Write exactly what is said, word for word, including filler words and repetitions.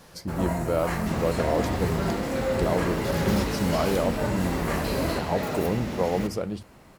gegeben werden, die Leute rausspringen. Ich glaube, zumal ja auch der Hauptgrund, warum es eigentlich